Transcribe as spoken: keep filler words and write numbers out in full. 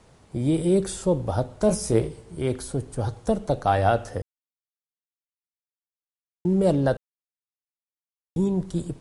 ये एक सौ बहत्तर से एक सौ चौहत्तर तक आयात है। इनमें अल्लाह दीन की